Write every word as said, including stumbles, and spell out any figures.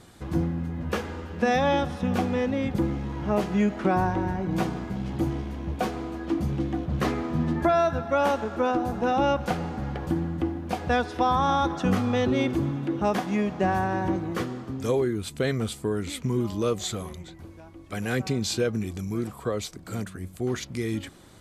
There's too many of you crying. Brother, brother, brother, there's far too many of you dying. Though he was famous for his smooth love songs, by nineteen seventy, the mood across the country forced Gage